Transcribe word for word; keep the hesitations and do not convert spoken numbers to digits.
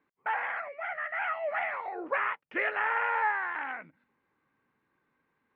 Rat killing!